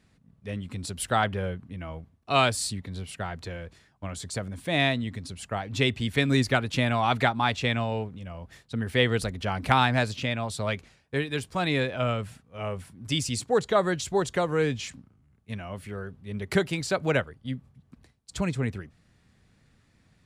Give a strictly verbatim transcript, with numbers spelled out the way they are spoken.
then you can subscribe to, you know, us. You can subscribe to one oh six point seven The Fan. You can subscribe. J P Finley's got a channel. I've got my channel. You know, some of your favorites, like John Keim, has a channel. So, like, there, there's plenty of, of D C sports coverage, sports coverage, you know, if you're into cooking stuff, whatever. You, it's twenty twenty-three.